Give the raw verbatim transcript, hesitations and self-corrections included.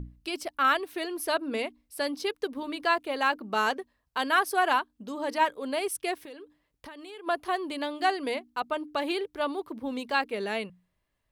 किछु आन फिल्मसबमे संक्षिप्त भूमिका कयलाक बाद अनास्वरा दू हजार उन्नैस के फिल्म 'थन्नीर मथन दिनंगल'मे अपन पहिल प्रमुख भूमिका कयलनि।